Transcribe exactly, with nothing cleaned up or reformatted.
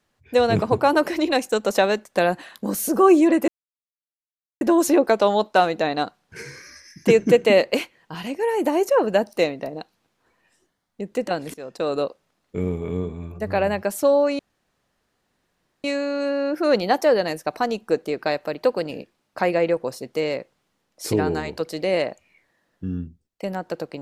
でもなんか他の国の人と喋ってたら、もうすごい揺れてどうしようかと思ったみたいなって言ってて、え、あれぐらい大丈夫だってみたいな言ってたんですよ、ちょうど。うんうんだからなんかそういう風になっちゃうじゃないですか。パニックっていうか、やっぱり特に海外旅行してて知らない土そ地でっう。うん。てなった時